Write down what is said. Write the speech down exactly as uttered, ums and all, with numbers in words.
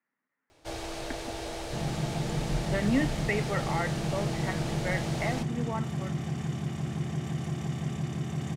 The newspaper article has where everyone heard.